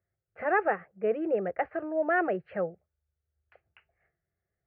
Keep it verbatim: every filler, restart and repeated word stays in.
Taraba gari ne mai ƙasar noma mai kyau.